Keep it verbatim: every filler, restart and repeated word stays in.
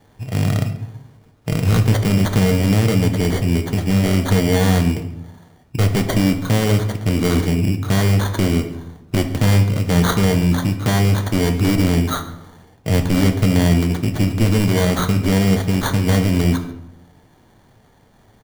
which is given to us so generously, so lovingly.